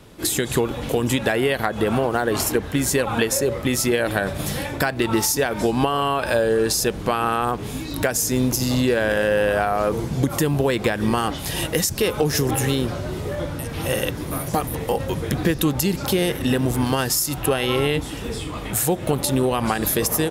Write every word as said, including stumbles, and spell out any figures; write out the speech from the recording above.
Qui ont conduit d'ailleurs à des morts. On a enregistré plusieurs blessés, plusieurs euh, cas de décès à Goma, euh, c'est pas Kassindi, euh, à Butembo également. Est-ce qu'aujourd'hui, euh, peut-on dire que les mouvements citoyens vont continuer à manifester?